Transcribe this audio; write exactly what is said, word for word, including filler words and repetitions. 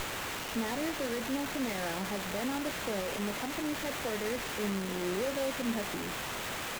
Matter's original Camaro has been on display in the company's headquarters in Louisville, Kentucky.